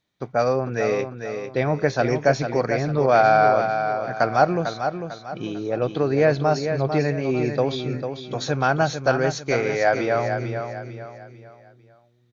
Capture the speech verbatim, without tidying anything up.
tocado donde, donde tengo que salir tengo casi que salir corriendo, casi a, a, a, calmarlos, a calmarlos. Y el otro día, es más, día, no, más tiene no tiene ni dos, dos, dos semanas, dos tal vez, que, que había un, había un